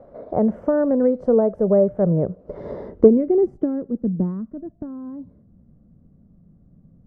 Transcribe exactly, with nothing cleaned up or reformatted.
and firm and reach the legs away from you. Then you're going to start with the back of the thigh